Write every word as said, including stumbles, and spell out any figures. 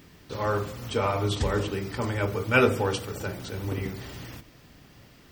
Our job is largely coming up with metaphors for things, and when you